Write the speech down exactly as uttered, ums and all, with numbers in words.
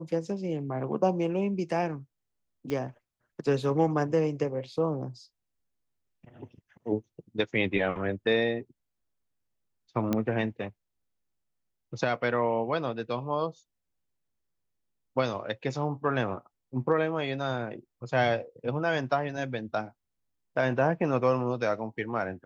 confianza, sin embargo, también los invitaron. Ya. Entonces somos más de veinte personas. Uf, definitivamente son mucha gente. O sea, pero bueno, de todos modos, bueno, es que eso es un problema. Un problema y una, o sea, es una ventaja y una desventaja. La ventaja es que no todo el mundo te va a confirmar.